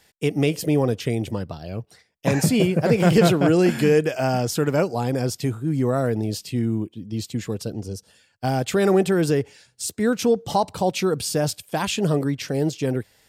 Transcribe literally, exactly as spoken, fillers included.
it makes me want to change my bio. And C, I think it gives a really good uh, sort of outline as to who you are in these two these two short sentences. Uh, Tarana Winter is a spiritual, pop culture obsessed, fashion hungry transgender